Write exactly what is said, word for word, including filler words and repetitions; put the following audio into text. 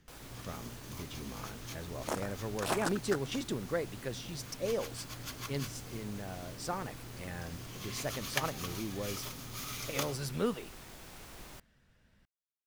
from Digimon as well. Fan of her work. Yeah, me too. Well, she's doing great because she's Tails in in uh, Sonic, and the second Sonic movie was Tails' movie.